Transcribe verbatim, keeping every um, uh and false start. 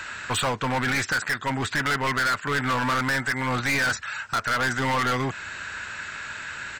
los automovilistas que el combustible volverá a fluir normalmente en unos días a través de un oleoducto